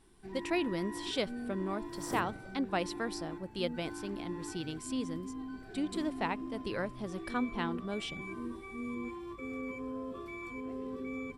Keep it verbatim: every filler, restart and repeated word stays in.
The trade winds shift from north to south and vice versa with the advancing and receding seasons due to the fact that the Earth has a compound motion.